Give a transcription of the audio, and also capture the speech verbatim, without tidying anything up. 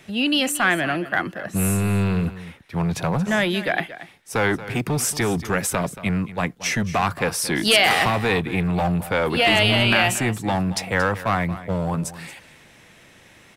Uni assignment on Krampus. Mm. Do you want to tell us? No, you go. So people still dress up in like Chewbacca suits yeah. covered in long fur with yeah, these yeah, massive, yeah. long, terrifying horns.